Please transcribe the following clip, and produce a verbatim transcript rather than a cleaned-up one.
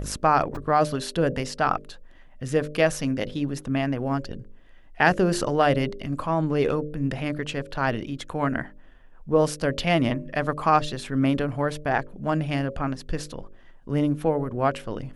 the spot where Groslow stood, they stopped, as if guessing that he was the man they wanted. Athos alighted and calmly opened the handkerchief tied at each corner, whilst D'Artagnan, ever cautious, remained on horseback, one hand upon his pistol, leaning forward watchfully.